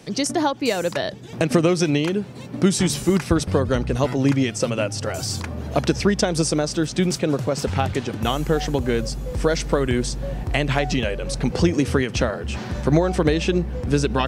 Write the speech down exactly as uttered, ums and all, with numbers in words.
just to help you out a bit. And for those in need, Busu's Food First program can help alleviate some of that stress. Up to three times a semester, students can request a package of non-perishable goods, fresh produce, and hygiene items completely free of charge. For more information, visit Brock